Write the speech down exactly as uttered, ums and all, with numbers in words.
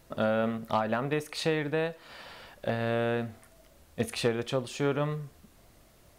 Ee, ailem de Eskişehir'de. Ee, Eskişehir'de çalışıyorum.